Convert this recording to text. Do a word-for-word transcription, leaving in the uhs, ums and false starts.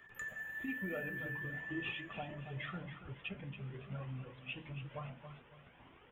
Seafood items include fish, clams, and shrimp, with chicken fingers known as chicken flanks.